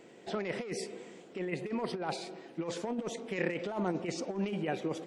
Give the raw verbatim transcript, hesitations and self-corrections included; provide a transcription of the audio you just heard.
O N Ges que les demos las, los fondos que reclaman, que son ellas los